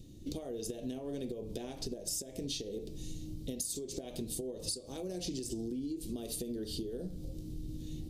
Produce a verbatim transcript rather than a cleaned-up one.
part is that now we're going to go back to that second shape and switch back and forth. So I would actually just leave my finger here